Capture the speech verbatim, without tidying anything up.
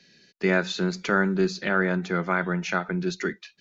They have since turned this area into a vibrant shopping district.